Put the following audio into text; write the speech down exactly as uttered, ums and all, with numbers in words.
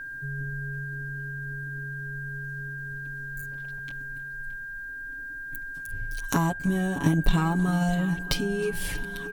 Atme ein paar Mal tief